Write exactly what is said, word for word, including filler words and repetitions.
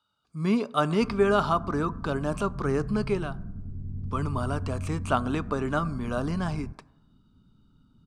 मी अनेक वेळा हा प्रयोग करण्याचा प्रयत्न केला, पण मला त्याचे चांगले परिणाम मिळाले नाहीत.